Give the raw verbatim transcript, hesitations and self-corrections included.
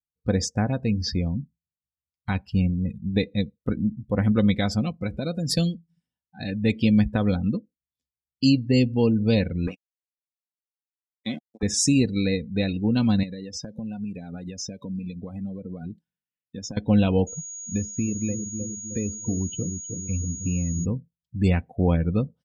prestar atención a quien, de, eh, por ejemplo en mi caso, ¿no? Prestar atención eh, de quien me está hablando y devolverle, ¿eh? decirle de alguna manera, ya sea con la mirada, ya sea con mi lenguaje no verbal, ya sea con la boca, decirle, te escucho, entiendo, de acuerdo,